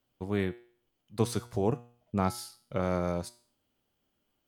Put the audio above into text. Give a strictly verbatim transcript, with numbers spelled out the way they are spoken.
вы до сих пор нас э,